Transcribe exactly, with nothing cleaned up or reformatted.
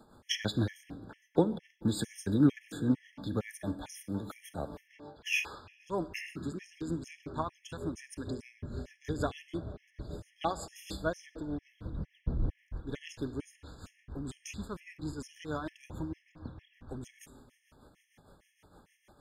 erstmal und müsste Dinge führen, die bei einem Partner gekriegt haben. So, diesen, diesen Part treffen uns mit diesem Laser an. Das, ich weiß, du wieder gehen willst, umso tiefer diese Serie eintauchen, umso